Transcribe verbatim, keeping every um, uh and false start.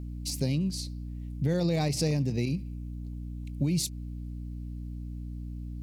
these things. Verily I say unto thee, we